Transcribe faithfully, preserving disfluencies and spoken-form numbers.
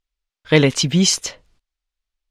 Relativist.